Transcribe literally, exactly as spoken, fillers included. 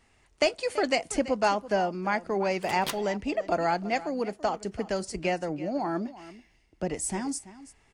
Thank you for that tip about the microwave apple and peanut butter. I never would have thought to put those together warm, but it sounds